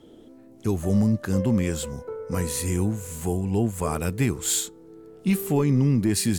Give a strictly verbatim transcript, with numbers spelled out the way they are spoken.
Eu vou mancando mesmo, mas eu vou louvar a Deus. E foi num desses